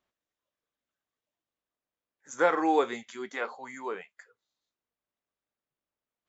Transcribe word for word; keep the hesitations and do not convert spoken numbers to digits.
здоровенький у тебя хуевенько